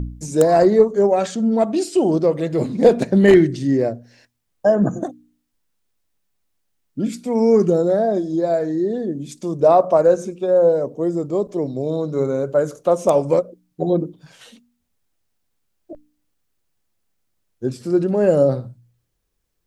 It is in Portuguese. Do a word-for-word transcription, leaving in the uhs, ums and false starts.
É, aí eu, eu acho um absurdo alguém dormir até meio-dia. É, estuda, né? E aí, estudar parece que é coisa do outro mundo, né? Parece que está salvando o mundo. Ele estuda de manhã.